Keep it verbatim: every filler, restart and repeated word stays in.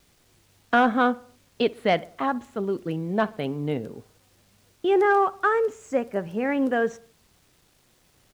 Uh-huh. It said absolutely nothing new. You know, I'm sick of hearing those